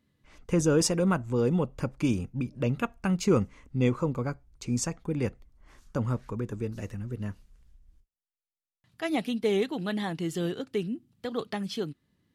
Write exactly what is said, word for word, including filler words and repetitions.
Thế giới sẽ đối mặt với một thập kỷ bị đánh cắp tăng trưởng nếu không có các chính sách quyết liệt. Tổng hợp của biên tập viên Đài Tiếng nói Việt Nam. Các nhà kinh tế của Ngân hàng Thế giới ước tính tốc độ tăng trưởng